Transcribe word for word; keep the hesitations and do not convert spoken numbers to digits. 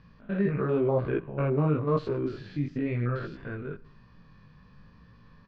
I didn't really want it. What I wanted mostly was a C C A nurse attendant.